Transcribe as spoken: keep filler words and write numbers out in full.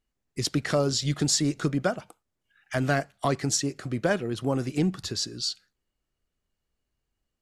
is because you can see it could be better. And that I can see it can be better is one of the impetuses